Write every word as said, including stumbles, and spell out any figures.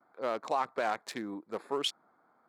uh, clock back to the first